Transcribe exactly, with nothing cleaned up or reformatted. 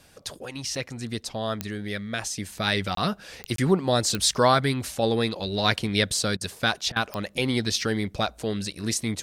twenty seconds of your time to do me a massive favor. If you wouldn't mind subscribing, following, or liking the episodes of Fat Chat on any of the streaming platforms that you're listening to